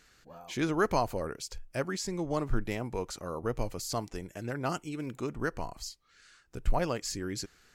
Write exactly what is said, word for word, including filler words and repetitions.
Wow. She's a ripoff artist. Every single one of her damn books are a ripoff of something, and they're not even good ripoffs. The Twilight series